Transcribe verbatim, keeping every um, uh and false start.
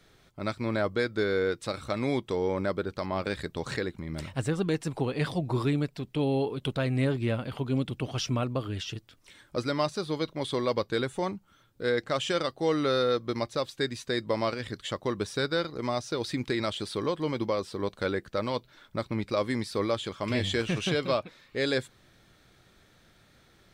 אנחנו נאבד צרכנות או נאבד את המערכת או חלק ממנה. אז איך זה בעצם קורה? איך אוגרים את, אותו, את אותה אנרגיה? איך אוגרים את אותו חשמל ברשת? אז למעשה זה עובד כמו סוללה בטלפון. כאשר הכל במצב סטדי סטייט במערכת, כשהכל בסדר, למעשה עושים טעינה של סולות, לא מדובר על סולות כאלה קטנות, אנחנו מתלהבים מסולה של חמש, שש או שבע אלף.